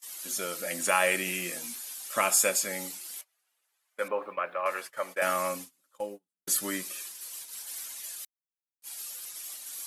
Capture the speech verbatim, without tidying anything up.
of anxiety and processing. Then both of my daughters come down cold this week.